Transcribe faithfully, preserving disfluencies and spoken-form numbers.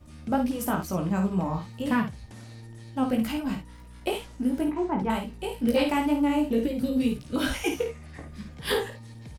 บางทีสับสนค่ะคุณหมอเอ๊ะเราเป็นไข้หวัดเอ๊ะหรือเป็นไข้หวัดใหญ่เอ๊ะหรืออาการยังไงหรือเป็นโควิด